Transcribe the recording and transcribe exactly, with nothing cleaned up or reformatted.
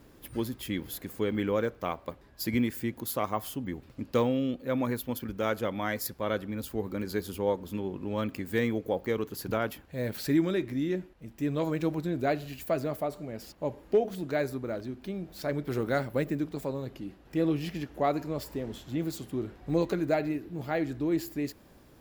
positivos, que foi a melhor etapa. Significa que o sarrafo subiu. Então, é uma responsabilidade a mais se Pará de Minas for organizar esses jogos no, no ano que vem ou qualquer outra cidade? É, seria uma alegria em ter novamente a oportunidade de fazer uma fase como essa. Ó, poucos lugares do Brasil, quem sai muito para jogar vai entender o que eu estou falando aqui. Tem a logística de quadra que nós temos, de infraestrutura. Uma localidade no raio de dois, três